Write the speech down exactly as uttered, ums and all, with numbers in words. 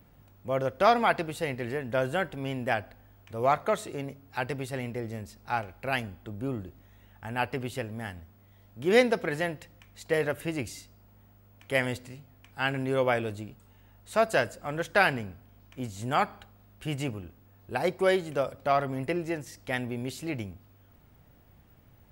but the term artificial intelligence does not mean that the workers in artificial intelligence are trying to build an artificial man. Given the present state of physics, chemistry and neurobiology, such as understanding is not feasible. Likewise, the term intelligence can be misleading.